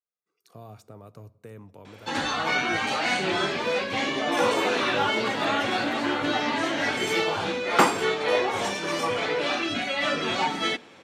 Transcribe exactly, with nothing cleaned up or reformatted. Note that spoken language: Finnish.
haastamaan tuohon tempoon. Mitä...